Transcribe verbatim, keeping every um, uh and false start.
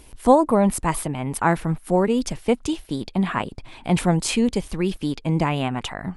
Full-grown specimens are from forty to fifty feet in height and from two to three feet in diameter.